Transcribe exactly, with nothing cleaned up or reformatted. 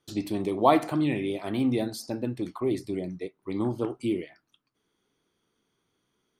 between the white community and Indians tended to increase during the removal era.